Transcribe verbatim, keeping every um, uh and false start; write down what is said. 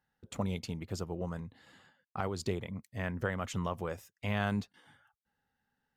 twenty eighteen because of a woman I was dating and very much in love with. And